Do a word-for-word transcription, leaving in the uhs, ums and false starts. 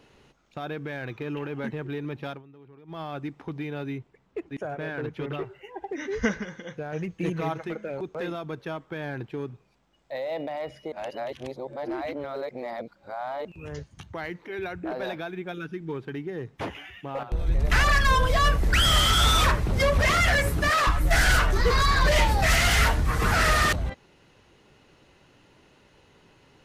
सारे बहन के लोड़े बैठे हैं प्लेन में, चार बंदों को छोड़ के। माँ दी फुदीना दी बहन चोदा कार्तिक कुत्ते दा बच्चा भैन चोद। ए भैंस के गाइस मी सो मैं night knowledge nap guys fight के लाडू पहले गाली निकालना सीख भोसड़ी के मार। You better stop! Stop!